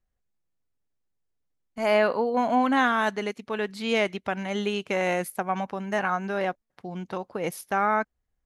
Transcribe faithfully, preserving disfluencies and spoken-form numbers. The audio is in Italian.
Eh, u- una delle tipologie di pannelli che stavamo ponderando è appunto questa,